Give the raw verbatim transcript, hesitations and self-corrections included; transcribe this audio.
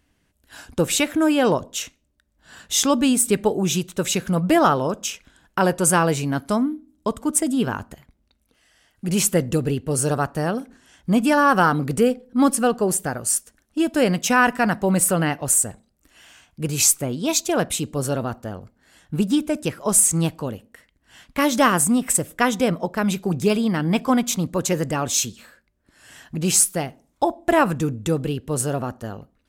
To všechno je loď. Šlo by jistě použít to všechno byla loď, ale to záleží na tom, odkud se díváte. Když jste dobrý pozorovatel, nedělá vám kdy moc velkou starost. Je to jen čárka na pomyslné ose. Když jste ještě lepší pozorovatel, vidíte těch os několik. Každá z nich se v každém okamžiku dělí na nekonečný počet dalších. Když jste opravdu dobrý pozorovatel,